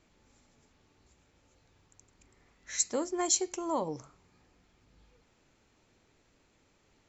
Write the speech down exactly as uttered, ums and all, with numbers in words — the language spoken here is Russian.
что значит лол